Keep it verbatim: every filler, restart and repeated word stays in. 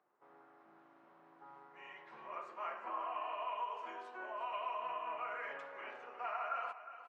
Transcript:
Because my mouth is bright with laughter.